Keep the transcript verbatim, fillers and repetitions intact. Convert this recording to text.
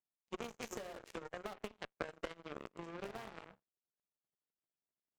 it is this uh true. A lot of things happen, then you you realise,